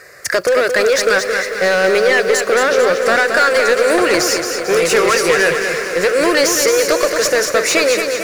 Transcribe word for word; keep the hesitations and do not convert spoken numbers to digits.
Которая, конечно, меня обескуражила. Тараканы вернулись. Ничего себе. Вернулись не только в красноярском общении,